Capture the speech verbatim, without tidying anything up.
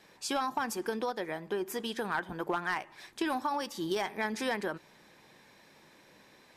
希望唤起更多的人对自闭症儿童的关爱。这种换位体验让志愿者